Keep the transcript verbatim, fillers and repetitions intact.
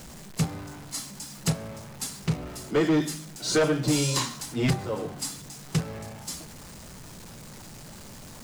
maybe seventeen years old.